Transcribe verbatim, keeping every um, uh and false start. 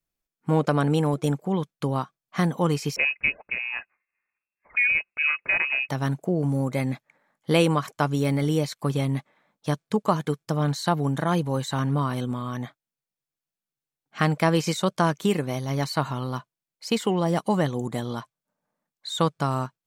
Muutaman minuutin kuluttua hän olisi tämän kuumuuden, leimahtavien lieskojen ja tukahduttavan savun raivoisaan maailmaan. Hän kävisi sotaa kirveellä ja sahalla, sisulla ja oveluudella. Sotaa,